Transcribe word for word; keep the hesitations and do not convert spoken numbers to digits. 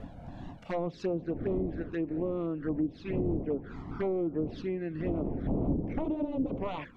Paul says the things that they've learned or received or heard or seen in him, put it into practice.